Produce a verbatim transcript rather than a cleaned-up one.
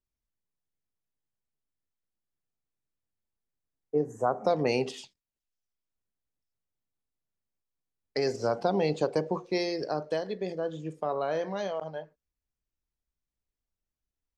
Exatamente. Exatamente. Até porque até a liberdade de falar é maior, né?